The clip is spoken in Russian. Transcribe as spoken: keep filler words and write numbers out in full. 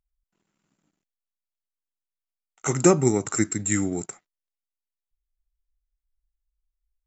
Когда был открыт идиот?